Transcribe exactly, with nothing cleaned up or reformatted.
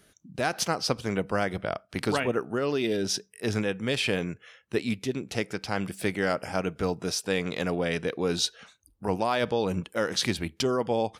That's not something to brag about, because right. what it really is is an admission that you didn't take the time to figure out how to build this thing in a way that was reliable and, or excuse me, durable